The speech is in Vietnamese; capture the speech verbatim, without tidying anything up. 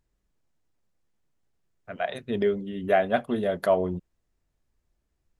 Hồi nãy thì đường gì dài nhất, bây giờ cầu gì?